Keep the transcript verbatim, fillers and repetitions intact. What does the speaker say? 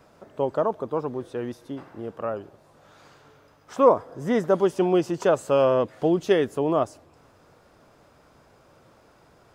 то коробка тоже будет себя вести неправильно. Что? Здесь, допустим, мы сейчас, получается, у нас